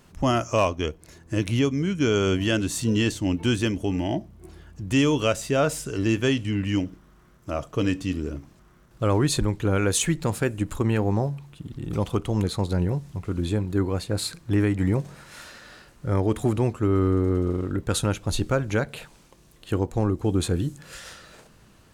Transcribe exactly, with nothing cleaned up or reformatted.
point org. Guillaume Mugue vient de signer son deuxième roman, Deo Gracias, l'éveil du lion. Alors, qu'en est-il ? Alors oui, c'est donc la, la suite en fait du premier roman, qui est L'Entretombe, naissance d'un lion, donc le deuxième, Deo Gracias, l'éveil du lion. Euh, on retrouve donc le, le personnage principal, Jack, qui reprend le cours de sa vie.